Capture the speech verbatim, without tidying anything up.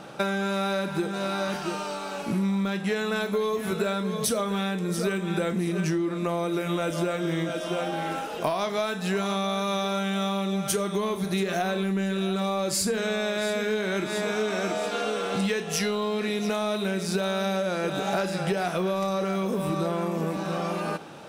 مگه نگفتم تا من زندم اینجور ناله نزنی؟ آقا جان تو گفتی علم ناصر یه جوری ناله زد از گهوار افتاد.